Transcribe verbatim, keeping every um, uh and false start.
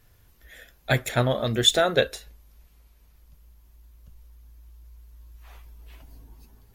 I cannot understand it.